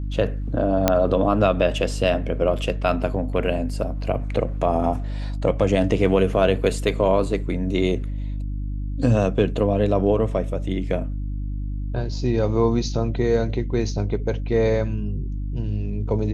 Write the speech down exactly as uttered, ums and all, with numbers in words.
C'è, eh, la domanda, vabbè, c'è sempre, però c'è tanta concorrenza, tra- troppa, troppa gente che vuole fare queste cose, quindi eh, per trovare lavoro fai fatica. Eh sì, avevo visto anche, anche questo, anche perché, mh, mh, come